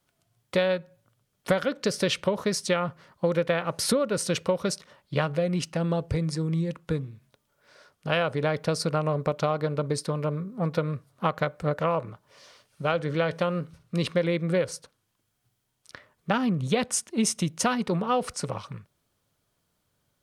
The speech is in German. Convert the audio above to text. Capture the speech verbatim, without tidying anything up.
Der verrückteste Spruch ist ja, oder der absurdeste Spruch ist, ja, wenn ich dann mal pensioniert bin. Naja, vielleicht hast du dann noch ein paar Tage und dann bist du unterm, unterm Acker vergraben, weil du vielleicht dann nicht mehr leben wirst. Nein, jetzt ist die Zeit, um aufzuwachen.